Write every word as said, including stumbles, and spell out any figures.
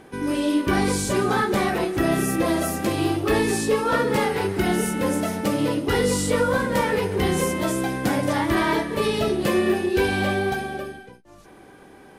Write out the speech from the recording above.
We wish you a Merry Christmas. We wish you a Merry Christmas. We wish you a Merry Christmas and a Happy New Year.